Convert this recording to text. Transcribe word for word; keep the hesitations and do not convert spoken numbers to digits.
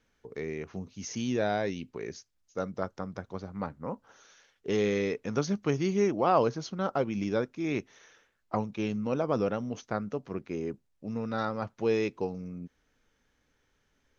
eh, fungicida y pues tantas, tantas cosas más, ¿no? Eh, entonces pues dije, wow, esa es una habilidad que aunque no la valoramos tanto porque uno nada más puede con